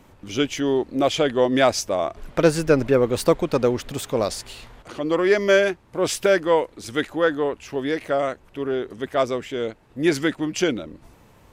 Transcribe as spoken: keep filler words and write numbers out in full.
w życiu naszego miasta. Prezydent Białegostoku Tadeusz Truskolaski. Honorujemy prostego, zwykłego człowieka, który wykazał się niezwykłym czynem.